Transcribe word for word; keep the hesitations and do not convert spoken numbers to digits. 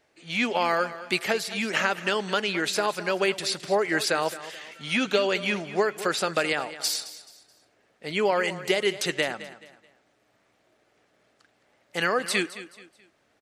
You are, because you have no money yourself and no way to support yourself, you go and you work for somebody else. And you are indebted to them. And in order to